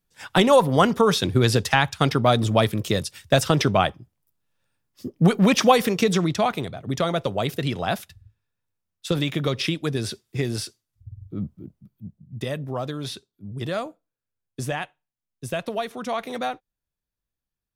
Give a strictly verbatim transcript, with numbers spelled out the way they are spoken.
I know of one person who has attacked Hunter Biden's wife and kids. That's Hunter Biden. Wh- which wife and kids are we talking about? Are we talking about the wife that he left so that he could go cheat with his, his dead brother's widow? Is that, is that the wife we're talking about?